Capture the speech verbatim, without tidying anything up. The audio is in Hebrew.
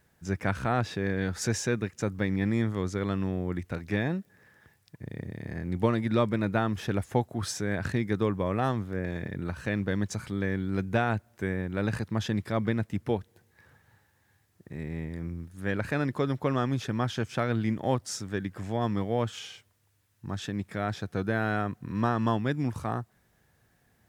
זה ככה שעושה סדר קצת בעניינים ועוזר לנו להתארגן. אני בוא נגיד לא הבן אדם של הפוקוס הכי גדול בעולם, ולכן באמת צריך לדעת, ללכת מה שנקרא בין הטיפות. ולכן אני קודם כל מאמין שמה שאפשר לנעוץ ולקבוע מראש, מה שנקרא, שאתה יודע מה, מה עומד מולך,